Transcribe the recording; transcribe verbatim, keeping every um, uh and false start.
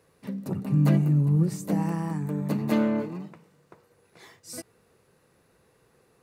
Porque me gusta.